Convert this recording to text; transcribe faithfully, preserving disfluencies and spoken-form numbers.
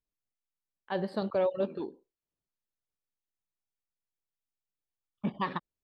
Adesso ancora uno tu.